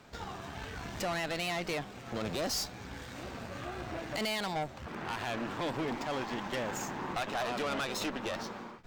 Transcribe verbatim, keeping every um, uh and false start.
Don't have any idea. Want to guess? An animal. I have no intelligent guess. Okay, um, do you want to make a stupid guess?